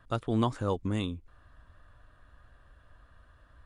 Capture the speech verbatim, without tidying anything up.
That will not help me.